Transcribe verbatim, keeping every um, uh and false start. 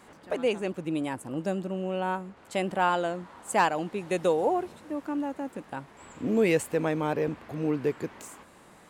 Păi, de exemplu, dimineața nu dăm drumul la centrală, seara un pic de două ori și deocamdată atâta. Nu este mai mare cu mult decât